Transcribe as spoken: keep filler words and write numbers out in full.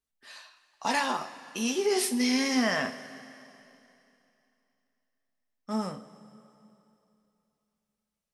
あら、いいですね。うん。